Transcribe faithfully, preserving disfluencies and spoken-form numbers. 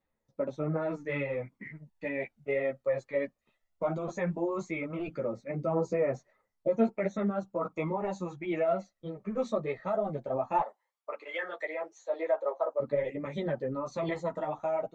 personas de, que, de, pues, que conducen bus y micros. Entonces, estas personas, por temor a sus vidas, incluso dejaron de trabajar, porque ya no querían salir a trabajar, porque imagínate, no sales a trabajar.